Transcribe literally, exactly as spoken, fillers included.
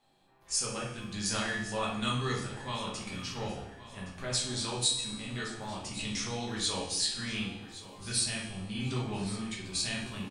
Select the desired lot number of the quality control, and press results to enter quality control results screen. The sample needle will move to the sampling